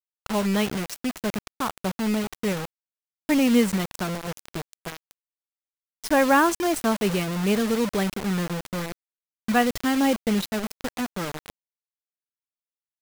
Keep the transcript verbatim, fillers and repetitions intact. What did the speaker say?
All Nightmare sleeps like a top the whole night through. Her name is next on the list. So I roused myself again and made a little blanket removal for it, and by the time I had finished I was forever awake.